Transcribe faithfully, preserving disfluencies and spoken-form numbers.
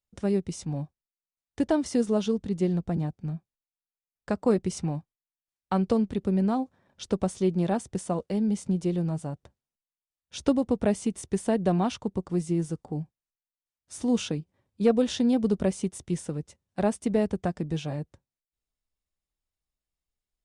Твое письмо. Ты там все изложил предельно понятно. Какое письмо? Антон припоминал, что последний раз писал Эмме с неделю назад. Чтобы попросить списать домашку по квазиязыку. Слушай, я больше не буду просить списывать, раз тебя это так обижает.